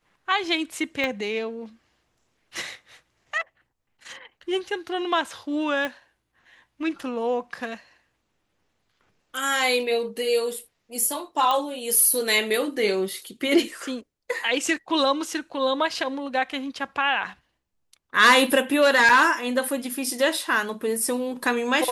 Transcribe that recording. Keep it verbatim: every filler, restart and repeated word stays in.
A gente se perdeu. A gente entrou numas ruas muito louca. Ai, meu Deus. Em São Paulo, isso, né? Meu Deus, que perigo. Sim. Aí circulamos, circulamos, achamos um lugar que a gente ia parar. Ai, pra piorar, ainda foi difícil de achar. Não podia ser um caminho mais